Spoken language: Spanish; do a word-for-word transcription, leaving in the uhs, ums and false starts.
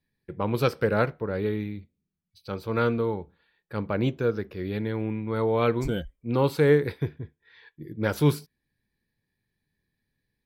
Vamos a esperar, por ahí están sonando campanitas de que viene un nuevo álbum. Sí. No sé, me asusta.